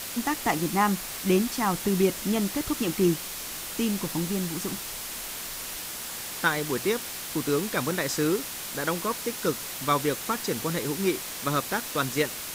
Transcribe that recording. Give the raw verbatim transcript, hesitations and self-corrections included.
công tác tại Việt Nam đến chào từ biệt nhân kết thúc nhiệm kỳ. Tin của phóng viên Vũ Dũng. Tại buổi tiếp, Thủ tướng cảm ơn đại sứ đã đóng góp tích cực vào việc phát triển quan hệ hữu nghị và hợp tác toàn diện